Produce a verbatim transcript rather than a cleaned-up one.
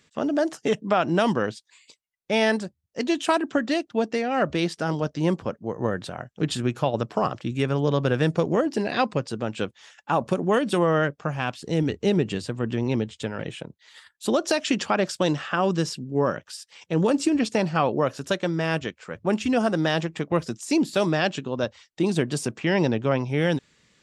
fundamentally about numbers. And it did try to predict what they are based on what the input w- words are, which is we call the prompt. You give it a little bit of input words and it outputs a bunch of output words or perhaps im- images if we're doing image generation. So let's actually try to explain how this works. And once you understand how it works, it's like a magic trick. Once you know how the magic trick works, it seems so magical that things are disappearing and they're going here and